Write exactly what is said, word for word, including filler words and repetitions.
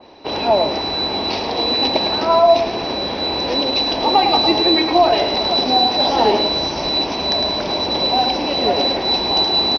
Oh. Oh my God, this has been recorded.